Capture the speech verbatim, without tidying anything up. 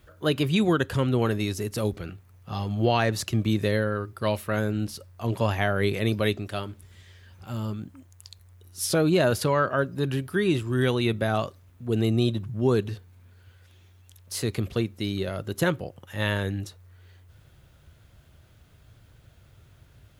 like if you were to come to one of these, it's open. Um, wives can be there, girlfriends, Uncle Harry, anybody can come. Um, so yeah, so our, our the degree is really about when they needed wood to complete the uh, the temple, and